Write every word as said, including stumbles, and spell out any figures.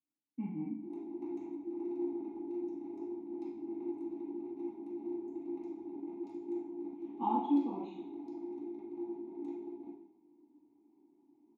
Hı hı. A, çok hoş.